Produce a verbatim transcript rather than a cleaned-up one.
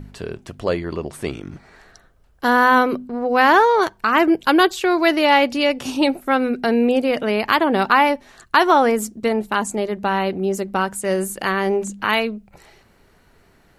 to, to play your little theme? Um, well, I'm I'm not sure where the idea came from immediately. I don't know. I I've always been fascinated by music boxes, and I